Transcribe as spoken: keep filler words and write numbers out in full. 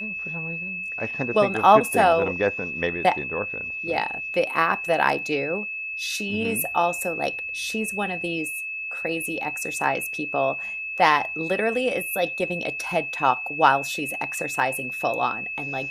for some reason. I tend to well, think of also, good things, and I'm guessing maybe it's the, the endorphins. But. Yeah, the app that I do, she's mm-hmm. also like, she's one of these crazy exercise people that literally is like giving a TED talk while she's exercising full on and like